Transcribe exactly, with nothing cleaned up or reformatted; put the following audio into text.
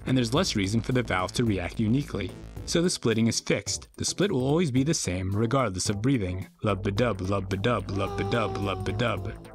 and there's less reason for the valve to react uniquely. So the splitting is fixed. The split will always be the same regardless of breathing. Lub-ba-dub, lub-ba-dub, lub-ba-dub, lub-ba-dub.